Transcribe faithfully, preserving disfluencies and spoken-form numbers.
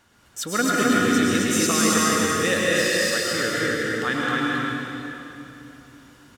So what I'm going to do is inside of this right here, I'm, I'm